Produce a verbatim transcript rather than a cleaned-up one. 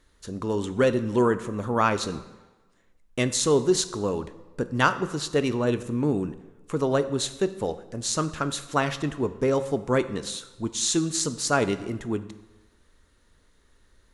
and glows red and lurid from the horizon. And so this glowed, but not with the steady light of the moon, for the light was fitful and sometimes flashed into a baleful brightness, which soon subsided into a